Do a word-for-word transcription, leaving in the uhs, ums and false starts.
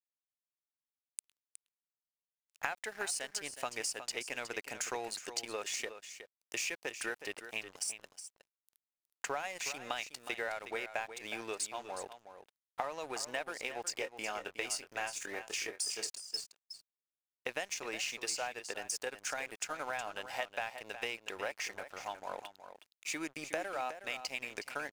After her sentient fungus had taken over the controls of the Telos ship, the ship had drifted aimlessly. Try as she might to figure out a way back to the Ulos homeworld, Arla was never able to get beyond a basic mastery of the ship's systems. Eventually, she decided that instead of trying to turn around and head back in the vague direction of her homeworld, she would be better off maintaining the current